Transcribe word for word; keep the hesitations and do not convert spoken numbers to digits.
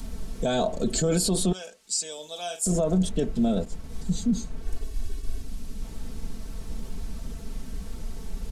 Yani köri sosu ve şey onları açsın zaten tükettim, evet.